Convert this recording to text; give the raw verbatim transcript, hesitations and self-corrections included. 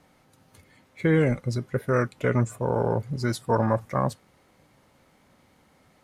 Here, the preferred term for this form of transport